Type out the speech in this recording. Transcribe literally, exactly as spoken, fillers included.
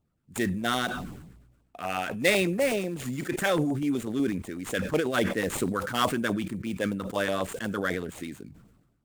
did not uh, name names, you could tell who he was alluding to. He said, put it like this, so we're confident that we can beat them in the playoffs and the regular season.